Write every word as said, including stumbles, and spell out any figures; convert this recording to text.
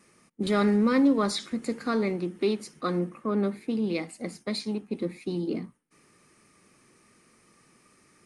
John Money was critical in debates on chronophilias, especially pedophilia.